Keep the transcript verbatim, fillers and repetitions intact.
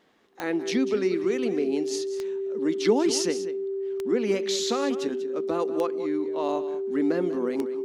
And Jubilee really means rejoicing, really excited about what you are remembering